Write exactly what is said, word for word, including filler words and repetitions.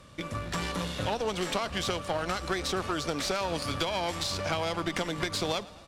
All the ones we've talked to so far, not great surfers themselves. The dogs, however, becoming big celebrities.